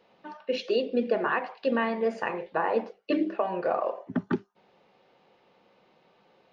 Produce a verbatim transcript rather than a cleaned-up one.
besteht mit der Marktgemeinde Sankt Veit im Pongau.